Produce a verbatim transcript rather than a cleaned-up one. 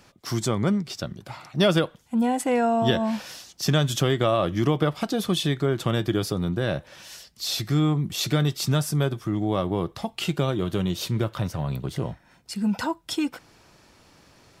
구정은 기자입니다. 안녕하세요. 안녕하세요. 예, 지난주 저희가 유럽의 화재 소식을 전해드렸었는데 지금 시간이 지났음에도 불구하고 터키가 여전히 심각한 상황인 거죠? 지금 터키